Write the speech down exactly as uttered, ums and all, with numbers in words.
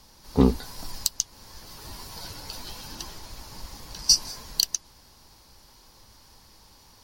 Gut.